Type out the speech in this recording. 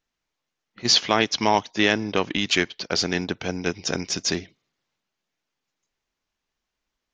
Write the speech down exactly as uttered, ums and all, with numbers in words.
His flight marked the end of Egypt as an independent entity.